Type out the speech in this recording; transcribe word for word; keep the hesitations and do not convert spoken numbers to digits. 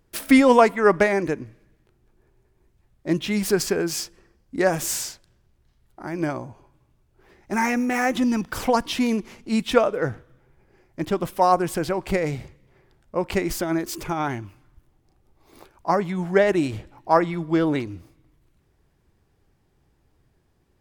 feel like you're abandoned. And Jesus says, yes, I know. And I imagine them clutching each other until the Father says, okay, okay, son, it's time. Are you ready? Are you willing?